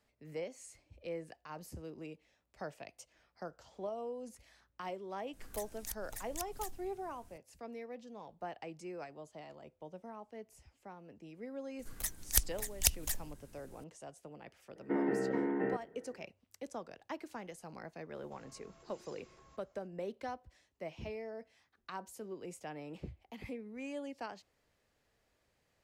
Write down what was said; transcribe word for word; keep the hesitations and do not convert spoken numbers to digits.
This is absolutely perfect. Her clothes, I like both of her, I like all three of her outfits from the original, but I do, I will say I like both of her outfits from the re-release. Still wish she would come with the third one because that's the one I prefer the most, but it's okay. It's all good. I could find it somewhere if I really wanted to, hopefully. But the makeup, the hair, absolutely stunning. And I really thought